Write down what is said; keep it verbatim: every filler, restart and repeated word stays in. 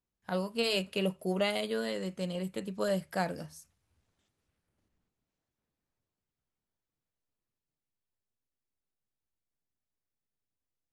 Algo que, que los cubra a ellos de, de tener este tipo de descargas.